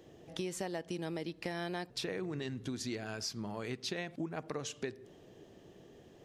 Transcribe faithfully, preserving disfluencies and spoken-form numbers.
Chiesa latinoamericana. C'è un entusiasmo e c'è una prospettiva